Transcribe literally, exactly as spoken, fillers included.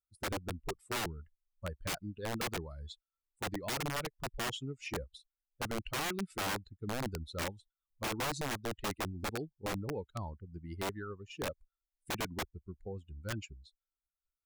that have been put forward, by patent and otherwise, for the automatic propulsion of ships have entirely failed to commend themselves by reason of their taking little or no account of the behavior of a ship fitted with the proposed inventions.